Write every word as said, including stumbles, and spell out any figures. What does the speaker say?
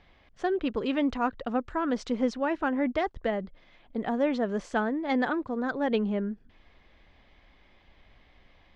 Some people even talked of a promise to his wife on her deathbed, and others of the son and the uncle not letting him.